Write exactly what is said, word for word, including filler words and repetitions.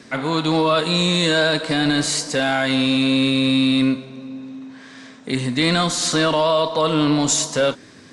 نعبد وإياك نستعين اهدنا الصراط المستقيم